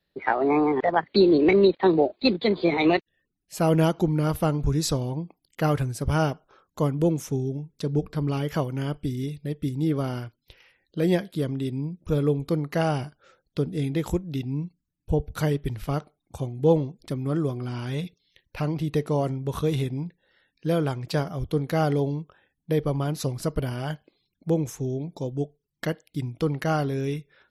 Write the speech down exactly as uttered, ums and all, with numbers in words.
เขายังแต่ว่าปีนี้มันมีทั้งบกกินจนสิให้หมดชาวนากลุ่มนาฟังผู้ที่สองกล่าวถึงสภาพก่อนบ่งฝูงจะบุกทำลายข้าวนาปีในปีนี้ว่าระยะเกี่ยมดินเพื่อลงต้นกล้าตนเองได้ขุดดินพบไข่เป็นฟักของบ้งจำนวนหลวงหลายทั้งที่แต่ก่อนบ่เคยเห็นแล้วหลังจากเอาต้นกล้าลงได้ประมาณสองสัปดาห์บ้งฝูงก็บุกกัดกินต้นกล้าเลย